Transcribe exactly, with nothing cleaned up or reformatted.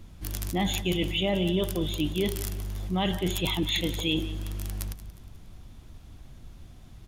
Насгьы рыбжьара иҟоу зегьы хәмаргас иҳамшазеи.